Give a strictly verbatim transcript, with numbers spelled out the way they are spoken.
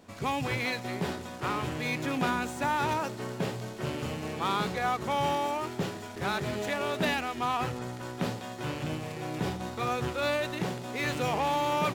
Come Wednesday, I'll be to my side. My gal called, got to tell her that I'm out. Cause Thursday is a hard